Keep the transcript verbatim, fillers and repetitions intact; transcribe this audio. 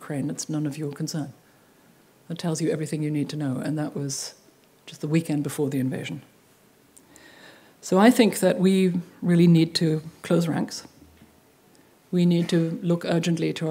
Crane, it's none of your concern. That tells you everything you need to know, and that was just the weekend before the invasion. So I think that we really need to close ranks. We need to look urgently to